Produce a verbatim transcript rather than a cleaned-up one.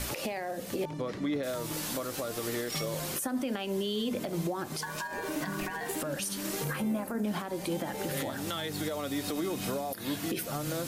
care. But we have butterflies over here, so. Something I need and want first. I never knew how to do that before. Nice, we got one of these, so we will draw rupees on this.